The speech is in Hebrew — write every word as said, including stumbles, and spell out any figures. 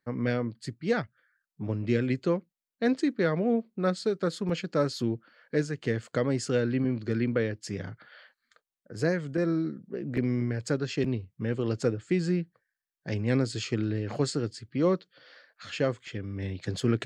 מהציפייה. מונדיאליטו, אין ציפייה, אמרו, נעשה, תעשו מה שתעשו, איזה כיף, כמה ישראלים עם דגלים ביציאה. זה ההבדל גם מהצד השני, מעבר לצד הפיזי, העניין הזה של חוסר הציפיות, עכשיו כשהם ייכנסו